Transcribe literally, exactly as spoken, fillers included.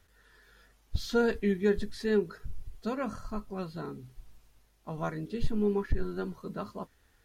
Сӑ ӳкерчӗксем тӑрӑх хакласан аварӗнче ҫӑмӑл машинасем хӑтах лапнӑ.